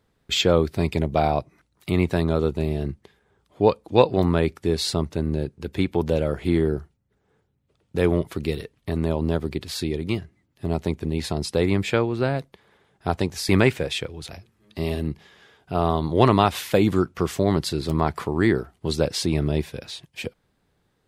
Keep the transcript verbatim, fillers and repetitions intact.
show thinking about anything other than what what will make this something that the people that are here, they won't forget it, and they'll never get to see it again. And I think the Nissan Stadium show was that. I think the C M A Fest show was that. And um, one of my favorite performances of my career was that C M A Fest show.